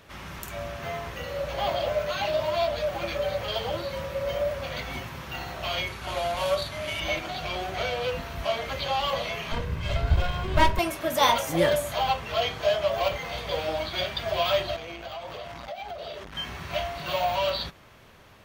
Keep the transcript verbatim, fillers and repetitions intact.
Red things possess. Yes.